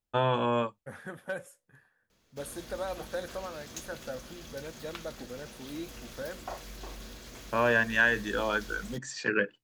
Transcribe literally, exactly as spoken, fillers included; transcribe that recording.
اه اه. بس بس انت بقى مختلف طبعا عن الجيزه، انت في بنات جنبك وبنات فوقيك وفاهم. اه يعني عادي، اه، ميكس شغال.